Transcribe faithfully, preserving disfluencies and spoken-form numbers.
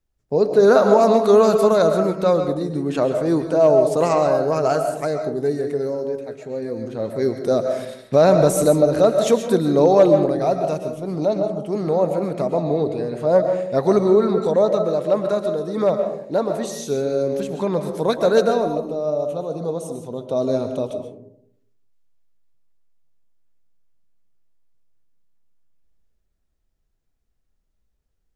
فقلت لا، ما واحد ممكن يروح يتفرج على الفيلم بتاعه الجديد ومش عارف ايه وبتاع، والصراحه يعني الواحد عايز حاجه كوميديه كده يقعد يضحك شويه ومش عارف ايه وبتاع، فاهم. بس لما دخلت شفت اللي هو المراجعات بتاعت الفيلم، لا الناس بتقول ان هو الفيلم تعبان موت يعني، فاهم. يعني كله بيقول مقارنه بالافلام بتاعته القديمه، لا مفيش مفيش مقارنه. انت اتفرجت عليه ده ولا انت افلام قديمه بس اللي اتفرجت عليها بتاعته؟